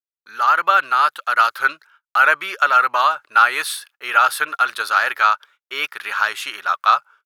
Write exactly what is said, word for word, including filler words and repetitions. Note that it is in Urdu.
لاربا ناتھ اراتھن عربی الأربعاء نايس إيراسن الجزائر کا ایک رہائشی علاقہ